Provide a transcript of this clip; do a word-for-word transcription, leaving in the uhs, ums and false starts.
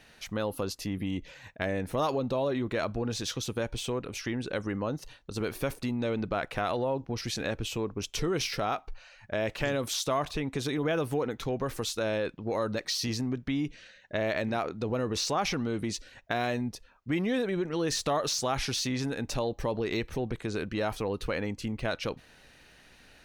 Schmelfuzz T V, and for that one dollar you'll get a bonus exclusive episode of streams every month. There's about fifteen now in the back catalogue. Most recent episode was Tourist Trap, uh, kind of starting because you know we had a vote in October for uh, what our next season would be, uh, and that the winner was slasher movies, and we knew that we wouldn't really start slasher season until probably April because it would be after all the twenty nineteen catch up.